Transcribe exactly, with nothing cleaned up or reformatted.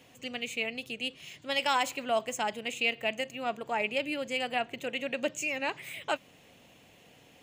इसलिए मैंने शेयर नहीं की थी। तो मैंने कहा आज के व्लॉग के साथ जो है शेयर कर देती हूँ, आप लोग को आइडिया भी हो जाएगा अगर आपके छोटे छोटे बच्चे हैं ना। अब